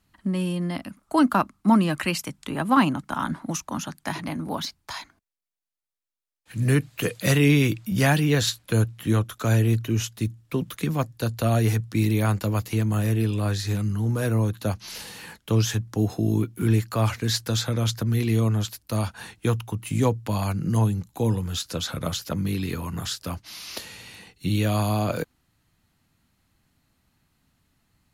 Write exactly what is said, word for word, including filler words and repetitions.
niin kuinka monia kristittyjä vainotaan uskonsa tähden vuosittain? Nyt eri järjestöt, jotka erityisesti tutkivat tätä aihepiiriä, antavat hieman erilaisia numeroita. Toiset puhuu yli kaksisataa miljoonasta, jotkut jopa noin kolmesataa miljoonasta. Ja